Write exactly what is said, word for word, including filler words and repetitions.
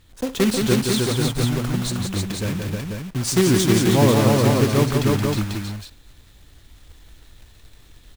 Such incidents as were constantly today, and seriously demoralizing the dog communities.